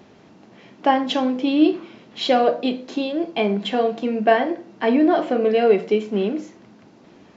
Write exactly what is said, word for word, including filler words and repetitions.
Tan Chong Tee Seow Yit Kin and Cheo Kim Ban are you not familiar with these names